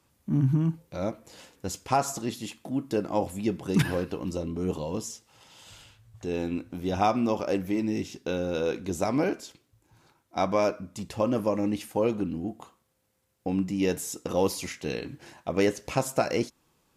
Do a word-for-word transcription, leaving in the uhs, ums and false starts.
Mhm. Ja, das passt richtig gut, denn auch wir bringen heute unseren Müll raus. Denn wir haben noch ein wenig äh, gesammelt, aber die Tonne war noch nicht voll genug, um die jetzt rauszustellen. Aber jetzt passt da echt